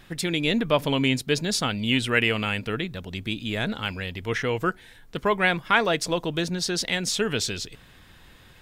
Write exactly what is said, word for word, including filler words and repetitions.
For tuning in to Buffalo Means Business on News Radio nine thirty W D B E N, I'm Randy Bushover. The program highlights local businesses and services.